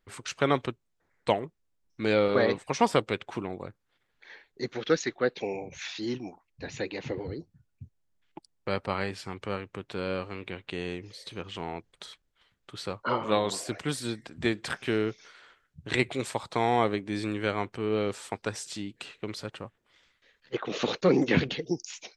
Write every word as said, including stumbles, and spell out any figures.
Faut que je prenne un peu de temps. Mais euh, Ouais. franchement, ça peut être cool en vrai. Et pour toi, c'est quoi ton film ou ta saga favori? Ouais, pareil, c'est un peu Harry Potter, Hunger Games, Divergente, tout ça. Genre, Oh, c'est plus de- des trucs euh, réconfortants avec des univers un peu euh, fantastiques, comme ça, tu vois. réconfortant Hunger Games.